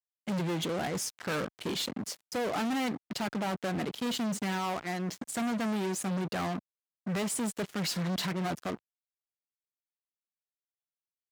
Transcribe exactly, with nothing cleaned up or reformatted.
individualized per patient. So I'm going to talk about the medications now, and some of them we use, some we don't. This is the first one I'm talking about. It's called